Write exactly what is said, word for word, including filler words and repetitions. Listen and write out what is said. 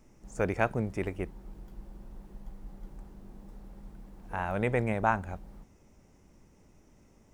สวัสดีครับคุณจิรกิจอ่าวันนี้เป็นไงบ้างครับ